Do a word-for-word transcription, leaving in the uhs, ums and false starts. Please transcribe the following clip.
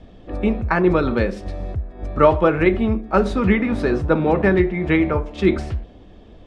In animal waste, proper raking also reduces the mortality rate of chicks.